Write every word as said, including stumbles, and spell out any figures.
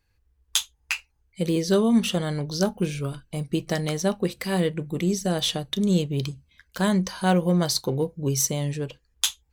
Erizooba omushana niguza kujwa empeta neeza kuhika ahari diguri za ashatu n'ibiri kandi tihariho masiko g'okugwisa enjura.